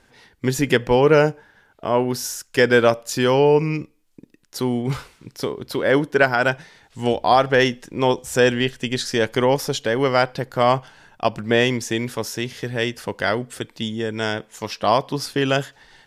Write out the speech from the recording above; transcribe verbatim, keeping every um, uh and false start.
Wir sind geboren als Generation zu, zu, zu älteren Herren, wo Arbeit noch sehr wichtig ist, einen grossen Stellenwert hatte, aber mehr im Sinn von Sicherheit, von Geld verdienen, von Status vielleicht.